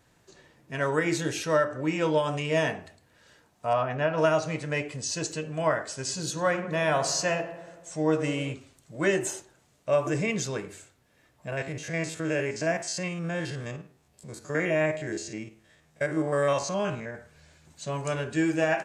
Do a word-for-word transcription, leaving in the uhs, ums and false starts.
and a razor sharp wheel on the end. Uh, and that allows me to make consistent marks. This is right now set for the width of the hinge leaf. And I can transfer that exact same measurement with great accuracy everywhere else on here. So I'm going to do that.